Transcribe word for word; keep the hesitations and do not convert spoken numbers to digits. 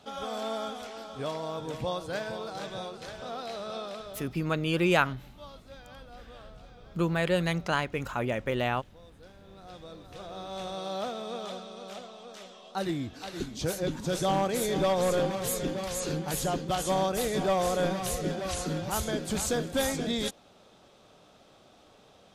สื่อพิมพ์วันนี้หรือยังรู้ไหมเรื่องนั้นกลายเป็นข่าวใหญ่ไปแล้วعلی چه اقتداری داره عجب بقاری داره همه تو سپندی